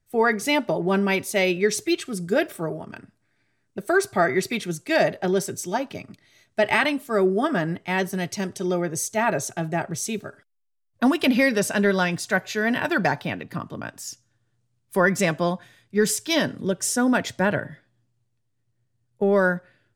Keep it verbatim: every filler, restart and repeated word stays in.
For example, one might say, your speech was good for a woman. The first part, your speech was good, elicits liking, but adding for a woman adds an attempt to lower the status of that receiver. And we can hear this underlying structure in other backhanded compliments. For example, your skin looks so much better. Or,